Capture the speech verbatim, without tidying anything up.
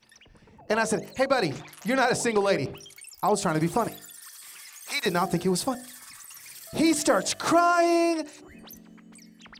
And I said, hey, buddy, you're not a single lady. I was trying to be funny. He did not think it was funny. He starts crying.